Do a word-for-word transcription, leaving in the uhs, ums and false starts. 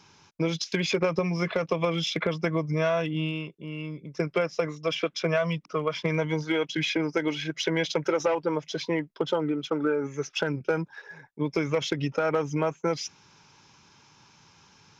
No rzeczywiście ta, ta muzyka towarzyszy każdego dnia i, i, i ten plecak z doświadczeniami to właśnie nawiązuje oczywiście do tego, że się przemieszczam teraz autem, a wcześniej pociągiem ciągle ze sprzętem, bo to jest zawsze gitara, wzmacniacz.